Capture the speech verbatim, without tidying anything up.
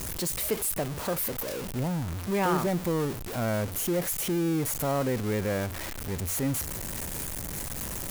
just fits them perfectly. Yeah. Yeah. For example, uh, T X T started with a with a synth